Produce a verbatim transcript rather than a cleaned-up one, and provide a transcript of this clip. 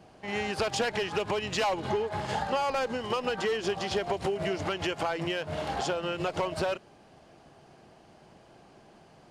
I zaczekać do poniedziałku, no ale mam nadzieję, że dzisiaj po południu już będzie fajnie, że na koncert